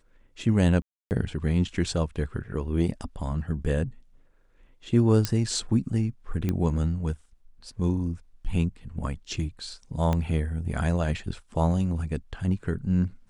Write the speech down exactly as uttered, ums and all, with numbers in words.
She ran upstairs, arranged herself decoratively upon her bed. She was a sweetly pretty woman with smooth pink and white cheeks, long hair, the eyelashes falling like a tiny curtain